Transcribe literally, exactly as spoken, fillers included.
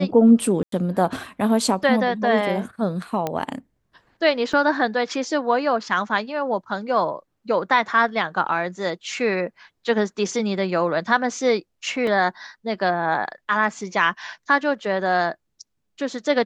公主什么的，然后小朋对对友们都会觉得对。很好玩。对，你说的很对。其实我有想法，因为我朋友有带他两个儿子去这个迪士尼的游轮，他们是去了那个阿拉斯加，他就觉得就是这个